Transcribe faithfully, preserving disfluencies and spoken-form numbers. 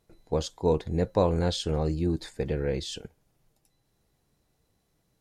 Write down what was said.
was called Nepal National Youth Federation.